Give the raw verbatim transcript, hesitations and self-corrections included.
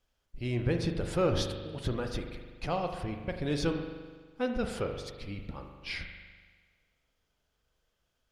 He invented the first automatic card feed mechanism and the first key punch.